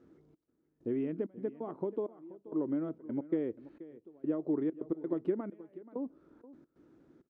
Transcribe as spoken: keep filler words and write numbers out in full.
Evidentemente no bajó todavía, por lo menos esperemos que esto vaya ocurriendo, pero de cualquier manera